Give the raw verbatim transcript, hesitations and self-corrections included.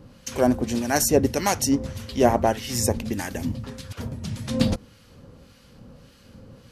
Shukrani kujiunga nasi hadi tamati ya habari hizi za kibinadamu.